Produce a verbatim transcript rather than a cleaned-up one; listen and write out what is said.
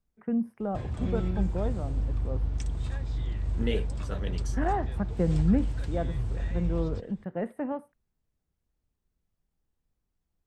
Künstler Hubert von Geusern etwas? Nee, sag mir nichts. Ah, sagt dir nichts? Ja, das, wenn du Interesse hast,